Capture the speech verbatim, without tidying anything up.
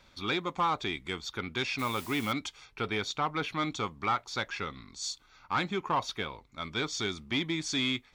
The Labour Party gives conditional agreement to the establishment of black sections. I'm Hugh Crossgill, and this is B B C